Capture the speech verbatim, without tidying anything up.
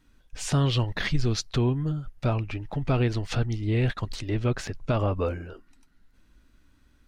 Saint Jean Chrysostome parle d'une comparaison familière quand il évoque cette parabole.